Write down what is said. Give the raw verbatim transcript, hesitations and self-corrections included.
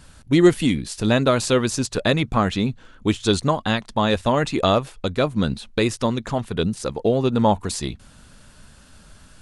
We refuse to lend our services to any party which does not act by authority of a government based on the confidence of all the democracy.